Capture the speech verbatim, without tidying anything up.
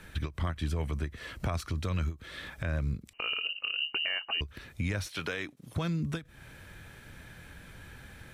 political parties over the Paschal Donoghue um, yesterday when they